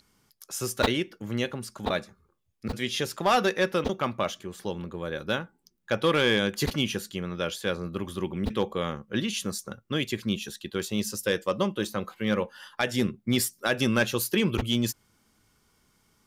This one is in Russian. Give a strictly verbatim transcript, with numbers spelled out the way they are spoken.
состоит в неком скваде. На Твиче сквады — это, ну, компашки, условно говоря, да? Которые технически именно даже связаны друг с другом, не только личностно, но и технически. То есть они состоят в одном, то есть там, к примеру, один, не, один начал стрим, другие не